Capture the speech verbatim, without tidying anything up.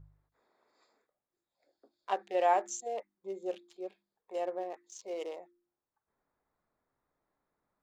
операция дезертир первая серия